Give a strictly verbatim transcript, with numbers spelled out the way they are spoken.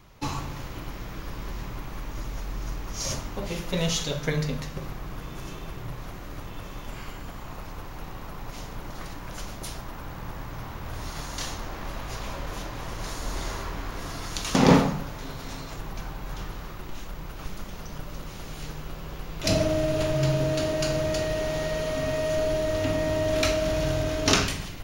Okay, finished uh, printing.